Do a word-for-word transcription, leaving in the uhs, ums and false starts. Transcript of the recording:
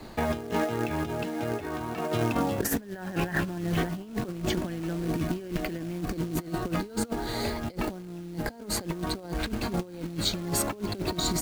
بسم الله الرحمن الرحim. Comincio con il nome di Dio, il clemente e il misericordioso, e con un caro saluto a tutti voi amici in ascolto che ci